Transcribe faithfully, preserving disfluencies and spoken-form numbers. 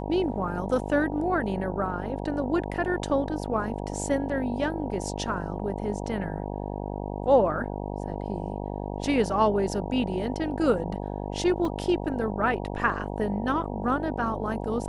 Meanwhile, the third morning arrived, and the woodcutter told his wife to send their youngest child with his dinner. "For," said he, "she is always obedient and good. She will keep in the right path and not run about like those